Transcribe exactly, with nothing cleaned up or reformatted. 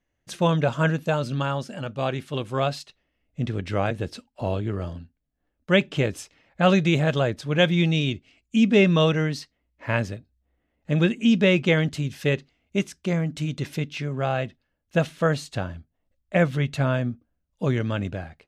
transformed one hundred thousand miles and a body full of rust into a drive that's all your own. Brake kits, L E D headlights, whatever you need, eBay Motors has it. And with eBay Guaranteed Fit, it's guaranteed to fit your ride the first time, every time, or your money back.